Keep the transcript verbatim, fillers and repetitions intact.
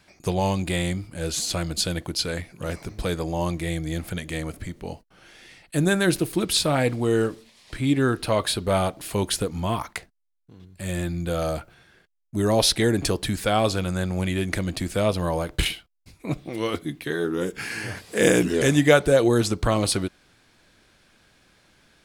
the long game, as Simon Sinek would say, right? To play the long game, the infinite game with people. And then there's the flip side where Peter talks about folks that mock. Mm. And uh, we were all scared until two thousand, and then when he didn't come in two thousand, we're all like, psh, well, who cares, right? Yeah. And yeah. and you got that, where's the promise of it?